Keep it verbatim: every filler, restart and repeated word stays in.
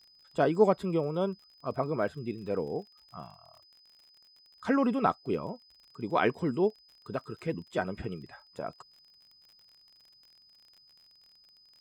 자, 이거 같은 경우는 어, 방금 말씀드린 대로 어, 칼로리도 낮고요. 그리고 알코올도 그닥 그렇게 높지 않은 편입니다. 자,